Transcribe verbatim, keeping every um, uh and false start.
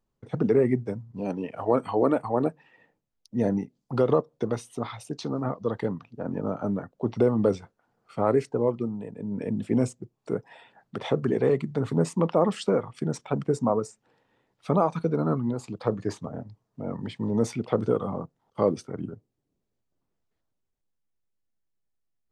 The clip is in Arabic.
بتحب القرايه جدا يعني. هو هو انا هو انا يعني جربت، بس ما حسيتش ان انا هقدر اكمل يعني. انا انا كنت دايما بزهق. فعرفت برضو ان ان ان في ناس بت بتحب القرايه جدا، في ناس ما بتعرفش تقرا، في ناس بتحب تسمع بس. فانا اعتقد ان انا من الناس اللي بتحب تسمع يعني، ما- مش من الناس اللي بتحب تقرا خالص تقريبا.